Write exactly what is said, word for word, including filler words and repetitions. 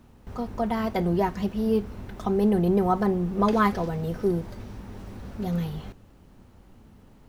ก็ก็ได้แต่หนูอยากให้พี่คอมเมนต์หนูนิดนึงว่ามันเมื่อวานกับวันนี้คือยังไง